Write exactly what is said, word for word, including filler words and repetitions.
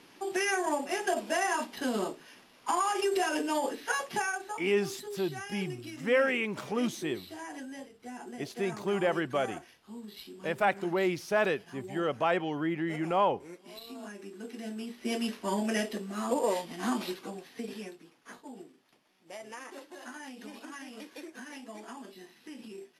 bedroom, in the bathtub. All you gotta know sometimes is to be very inclusive. It's to include everybody. In fact, the way he said it, if you're a Bible reader, you know. And she might be looking at me, seeing me foaming at the mouth, and I'm just gonna sit here and be cool. That not. I ain't gonna. I ain't. I ain't gonna. I'm gonna just sit here.